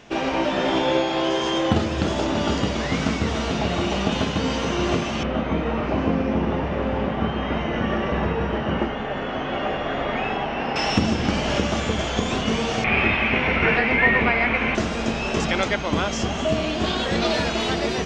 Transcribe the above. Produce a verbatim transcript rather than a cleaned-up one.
Es que no quepo más.